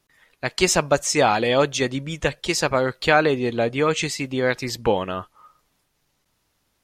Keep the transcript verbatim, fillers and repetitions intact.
La chiesa abbaziale è oggi adibita a chiesa parrocchiale della diocesi di Ratisbona.